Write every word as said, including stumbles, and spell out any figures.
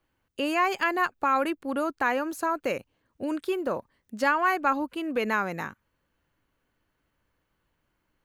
ᱮᱭᱟᱭ ᱟᱱᱟᱜ ᱯᱟᱹᱣᱲᱤ ᱯᱩᱨᱟᱹᱣ ᱛᱟᱭᱚᱢ ᱥᱟᱶᱛᱮ ᱩᱱᱠᱤᱱ ᱫᱚ ᱡᱟᱣᱟᱭ ᱵᱟᱹᱦᱩ ᱠᱤᱱ ᱵᱮᱱᱟᱣ ᱮᱱᱟ ᱾